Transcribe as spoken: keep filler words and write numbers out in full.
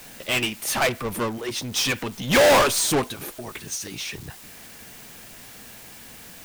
any type of relationship with your sort of organization.